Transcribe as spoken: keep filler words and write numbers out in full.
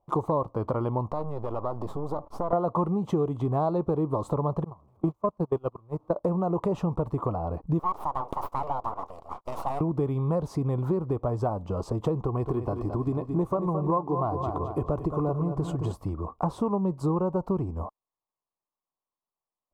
L'unico forte tra le montagne della Val di Susa sarà la cornice originale per il vostro matrimonio. Il Forte della Brunetta è una location particolare, diversa da un castello ad una villa. I ruderi immersi nel verde paesaggio a seicento metri d'altitudine ne fanno un luogo magico e particolarmente suggestivo. A solo mezz'ora da Torino.